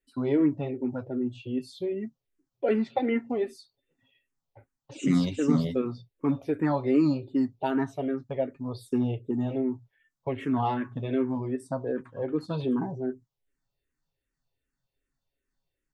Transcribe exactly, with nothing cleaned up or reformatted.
Eu entendo completamente isso e a gente caminha com isso. Isso Sim, que é sim. gostoso. Quando você tem alguém que tá nessa mesma pegada que você, querendo continuar, querendo evoluir, sabe? É, é gostoso demais, né?